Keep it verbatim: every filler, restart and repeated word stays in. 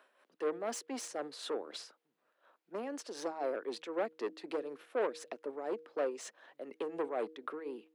There must be some source. Man's desire is directed to getting force at the right place and in the right degree.